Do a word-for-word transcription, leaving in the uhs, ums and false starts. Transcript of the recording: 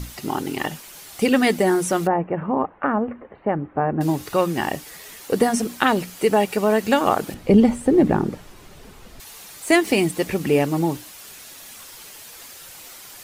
utmaningar. Till och med den som verkar ha allt kämpar med motgångar. Och den som alltid verkar vara glad är ledsen ibland. Sen finns det problem och mot